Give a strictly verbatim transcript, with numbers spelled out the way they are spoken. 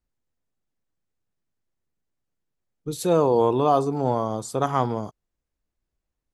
بص هو والله العظيم هو الصراحة